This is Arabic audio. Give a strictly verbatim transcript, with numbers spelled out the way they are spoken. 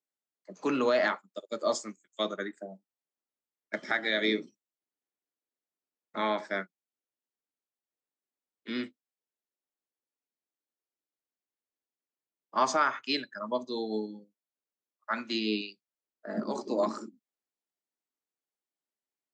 كان كله واقع في الدرجات اصلا في الفتره دي، فعلا كانت حاجه غريبه. اه فعلا. امم اه صح، احكي لك انا برضو عندي آه، اخت واخ.